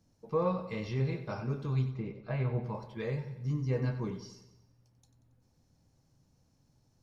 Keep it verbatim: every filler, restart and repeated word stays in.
L'aéroport est géré par l'Autorité aéroportuaire d'Indianapolis.